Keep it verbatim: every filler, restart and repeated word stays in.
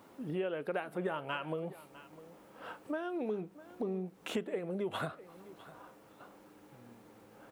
เฮียอะไรก็ได้สักอย่างอ่ะมึงแม่งมึงมึงคิดเองมึงดีกว่า